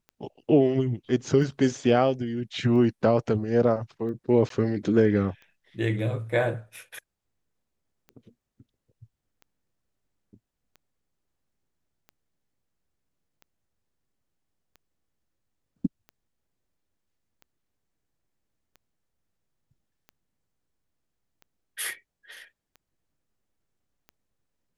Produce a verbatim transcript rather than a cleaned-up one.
Uma edição especial do YouTube e tal também era, foi, pô, foi muito legal. Legal, cara.